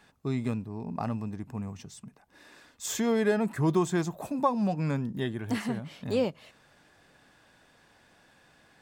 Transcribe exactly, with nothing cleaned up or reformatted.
의견도 많은 분들이 보내오셨습니다. 수요일에는 교도소에서 콩밥 먹는 얘기를 했어요. 예. 예.